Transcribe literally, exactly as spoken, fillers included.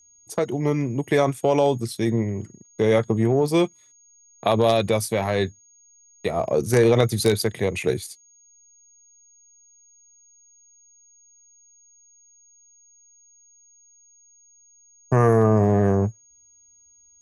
halt um einen nuklearen Fallout, deswegen der Jacke wie Hose. Aber das wäre halt, ja, sehr, relativ selbsterklärend schlecht. Hm.